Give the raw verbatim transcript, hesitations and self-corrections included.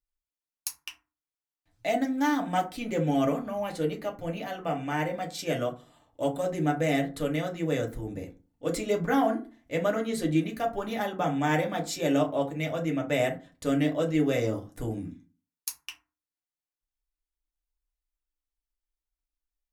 En ng'a ma kinde moro nowacho ni kaponi albam mare machielo ok odhi maber to ne odhi weyo thumbe. Otile Brown ema nonyiso ji ni kaponi albam mare machielo ok ne odhi maber to ne odhi weyo thum.